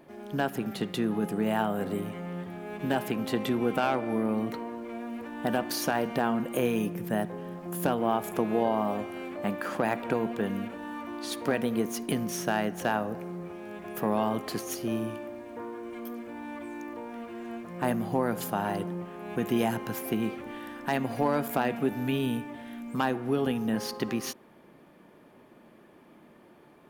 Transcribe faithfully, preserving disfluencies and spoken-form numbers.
nothing to do with reality, nothing to do with our world. An upside-down egg that fell off the wall and cracked open, spreading its insides out for all to see. I am horrified with the apathy. I am horrified with me, my willingness to be